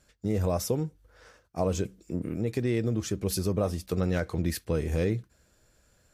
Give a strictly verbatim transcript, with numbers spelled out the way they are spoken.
nie hlasom, ale že niekedy je jednoduchšie proste zobraziť to na nejakom displeji, hej?